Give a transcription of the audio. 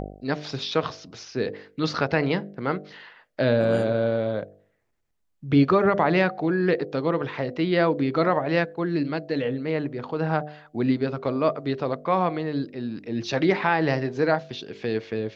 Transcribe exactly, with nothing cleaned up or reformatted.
نفس الشخص بس نسخة تانية، تمام. تمام. آه بيجرب عليها كل التجارب الحياتية، وبيجرب عليها كل المادة العلمية اللي بياخدها واللي بيتقل- بيتلقاها من ال ال الشريحة اللي هتتزرع في ش- في في